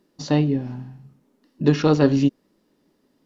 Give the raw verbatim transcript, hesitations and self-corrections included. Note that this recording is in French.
conseils euh, de choses à visiter.